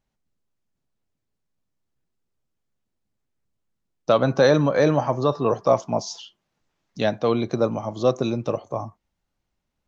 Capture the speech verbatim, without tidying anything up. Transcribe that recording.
طب انت ايه الم... ايه المحافظات اللي رحتها في مصر؟ يعني انت قول لي كده المحافظات اللي انت رحتها.